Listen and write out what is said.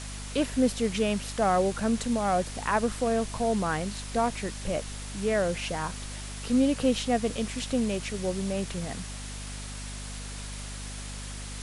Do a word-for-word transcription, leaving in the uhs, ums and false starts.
If Mister James Starr will come tomorrow to the Aberfoyle Coal Mines, Dochart Pit, Yarrow Shaft, communication of an interesting nature will be made to him.